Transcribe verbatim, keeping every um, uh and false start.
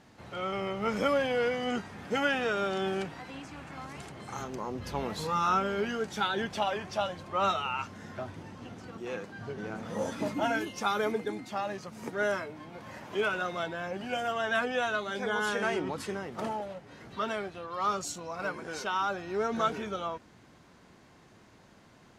Uh, Are these your drawings? I'm, I'm Thomas. Wow, you're Charlie, you're Charlie, you're Charlie's brother. Yeah, yeah. I know Charlie, I mean Charlie's a friend. You don't know my name, you don't know my name, you don't know my okay, name. What's your name? What's your name? Uh, my name is Russell, I know my Charlie. We're monkeys and all.